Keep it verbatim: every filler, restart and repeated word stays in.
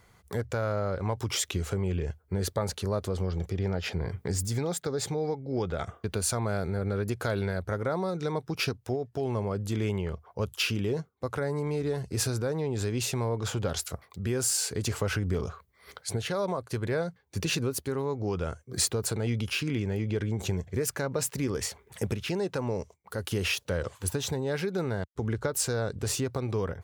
Это мапуческие фамилии. На испанский лад, возможно, переиначенные. С девяносто восьмого года это самая, наверное, радикальная программа для мапуче по полному отделению от Чили, по крайней мере, и созданию независимого государства. Без этих ваших белых. С началом октября две тысячи двадцать первого года ситуация на юге Чили и на юге Аргентины резко обострилась. И причиной тому, как я считаю, достаточно неожиданная публикация досье Пандоры.